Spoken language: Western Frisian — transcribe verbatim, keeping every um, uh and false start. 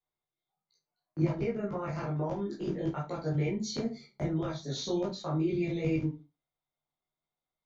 Hja libbe mei har man yn in appartemintsje en moast in soad famyljeleden.